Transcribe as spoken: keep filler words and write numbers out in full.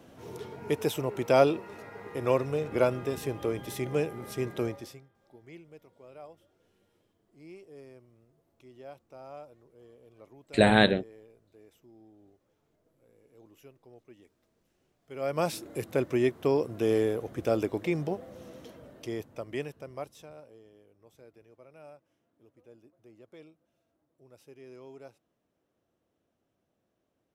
Este es un hospital enorme, grande, ciento veinticinco mil metros cuadrados, y eh, que ya está eh, en la ruta claro. de, de su eh, evolución como proyecto. Pero además está el proyecto de Hospital de Coquimbo, que también está en marcha, eh, no se ha detenido para nada, el Hospital de, de Illapel, una serie de obras